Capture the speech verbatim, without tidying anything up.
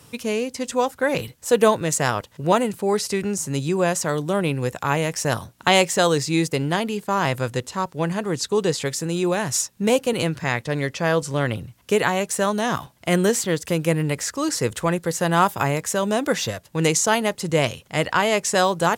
pre-K to twelfth grade. So don't miss out. One in four students in the U S are learning with I X L. I X L is used in ninety-five of the top one hundred school districts in the U S. Make an impact on your child's learning. Get I X L now. And listeners can get an exclusive twenty percent off I X L membership when they sign up today at I X L dot